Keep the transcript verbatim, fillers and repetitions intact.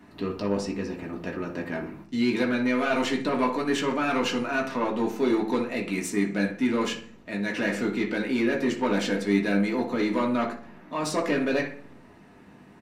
tavaszig ezeken a területeken. Jégre menni a városi tavakon és a városon áthaladó folyókon egész évben tilos. Ennek legfőképpen élet- és balesetvédelmi okai vannak. A szakemberek